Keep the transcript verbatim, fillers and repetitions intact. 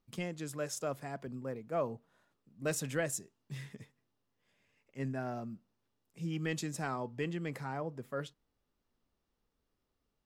You can't just let stuff happen and let it go. Let's address it. And um, he mentions how Benjamin Kyle, the first